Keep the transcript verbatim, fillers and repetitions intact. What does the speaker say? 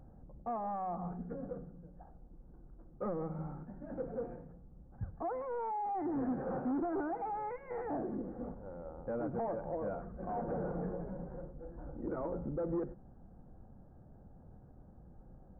Yeah, that's it. Yeah. You know, it's a W.